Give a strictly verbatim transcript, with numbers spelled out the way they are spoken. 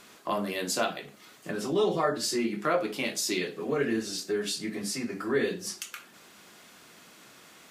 on the inside. And it's a little hard to see, you probably can't see it, but what it is is there's you can see the grids